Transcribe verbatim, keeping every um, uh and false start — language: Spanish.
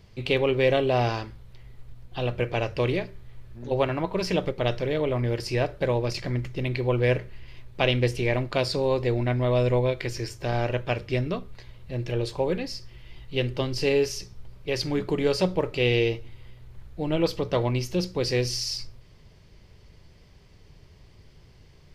que volver a la, a la preparatoria. O bueno, no me acuerdo si la preparatoria o la universidad, pero básicamente tienen que volver para investigar un caso de una nueva droga que se está repartiendo entre los jóvenes. Y entonces es muy curiosa porque uno de los protagonistas pues es